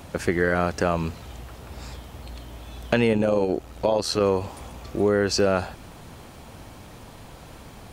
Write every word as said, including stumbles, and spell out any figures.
to figure out. Um, I need to know also where's uh